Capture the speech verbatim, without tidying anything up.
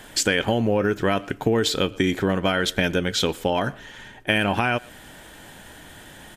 stay-at-home order throughout the course of the coronavirus pandemic so far. And Ohio